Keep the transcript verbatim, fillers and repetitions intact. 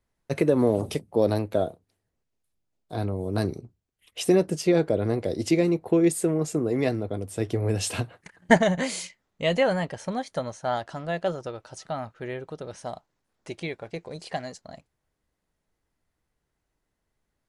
だけでも結構なんか、あの、何人によって違うから、なんか一概にこういう質問するの意味あんのかなって最近思い出した。いや、でもなんかその人のさ、考え方とか価値観が触れることがさ、できるから結構いい機会なんじゃない？